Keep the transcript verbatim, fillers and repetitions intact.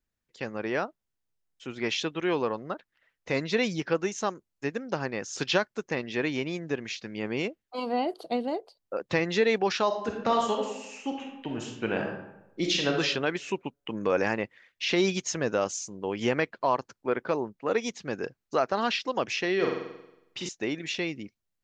kenarıya. Süzgeçte duruyorlar onlar. Tencereyi yıkadıysam dedim de hani sıcaktı tencere. Yeni indirmiştim yemeği. Evet, evet. E, Tencereyi boşalttıktan sonra su tuttum üstüne. İçine dışına bir su tuttum böyle. Hani şeyi gitmedi aslında. O yemek artıkları kalıntıları gitmedi. Zaten haşlama bir şey yok. Pis değil bir şey değil.